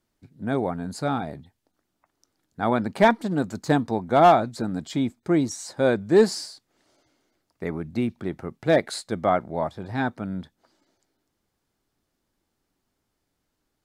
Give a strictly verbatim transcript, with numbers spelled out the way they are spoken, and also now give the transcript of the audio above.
no one inside. Now when the captain of the temple guards and the chief priests heard this, they were deeply perplexed about what had happened.